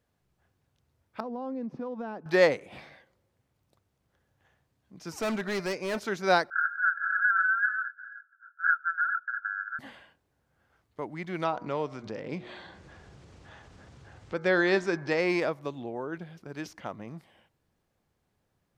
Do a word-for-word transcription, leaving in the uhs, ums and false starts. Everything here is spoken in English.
How long until that day? And to some degree, the answer to that, but we do not know the day. But there is a day of the Lord that is coming.